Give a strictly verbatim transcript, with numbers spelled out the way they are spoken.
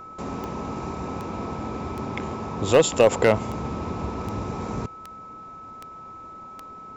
заставка